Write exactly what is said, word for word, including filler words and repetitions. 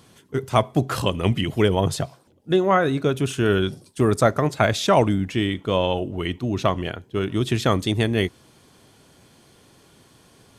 它不可能比互联网小。另外一个就是就是在刚才效率这个维度上面，就尤其是像今天这个